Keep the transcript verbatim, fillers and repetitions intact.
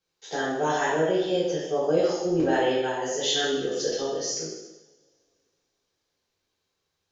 و قراره که اتفاقای خوبی برای ورزش هم بیفته تابستون.